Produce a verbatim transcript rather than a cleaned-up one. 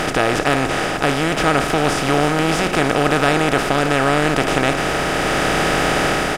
days, and are you trying to force your music, and or do they need to find their own to connect?